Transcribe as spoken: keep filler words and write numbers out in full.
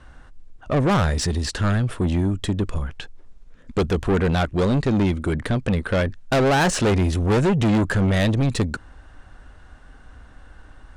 Arise, it is time for you to depart. But the porter, not willing to leave good company, cried, Alas, ladies, whither do you command me to go?